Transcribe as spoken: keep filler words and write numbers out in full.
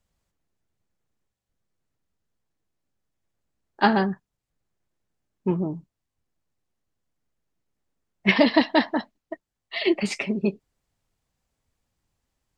Ajá. Ujú。確かに。